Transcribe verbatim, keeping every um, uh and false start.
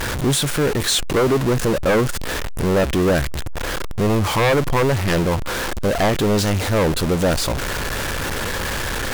Lucifer exploded with an oath and leapt erect, leaning hard upon the handle that acted as a helm to the vessel.